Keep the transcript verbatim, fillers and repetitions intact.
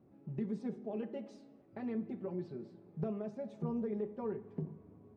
divisive politics and empty promises. The message from the electorate